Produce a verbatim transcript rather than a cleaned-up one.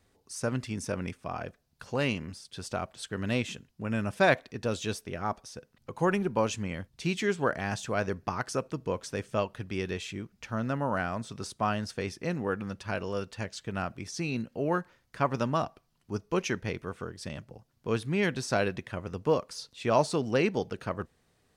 seventeen seventy-five claims to stop discrimination, when in effect it does just the opposite. According to Bojmir, teachers were asked to either box up the books they felt could be at issue, turn them around so the spines face inward and the title of the text could not be seen, or cover them up, with butcher paper, for example. Bojmir decided to cover the books. She also labeled the covered